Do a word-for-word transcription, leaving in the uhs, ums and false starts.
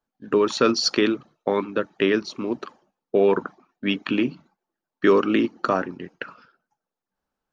Dorsal scale on the tail smooth or weakly, purely carinate.